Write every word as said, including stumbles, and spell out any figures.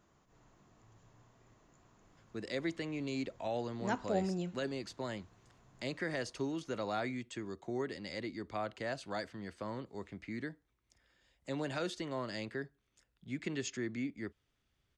With everything you need all in one Напомни. place. Let me explain. Anchor has tools that allow you to record and edit your podcast right from your phone or computer. And when hosting on Anchor, you can distribute your